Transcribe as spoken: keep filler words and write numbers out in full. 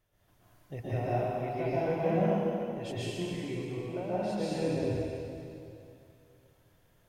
Eta elkargarapena estuki lotuta zeuden.